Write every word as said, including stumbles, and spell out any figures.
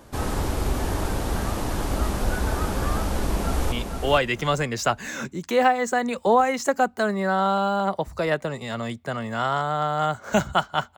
お会いできませんでした。池早さんにお会いしたかったのにな、オフ会やったのに、あの行ったのにな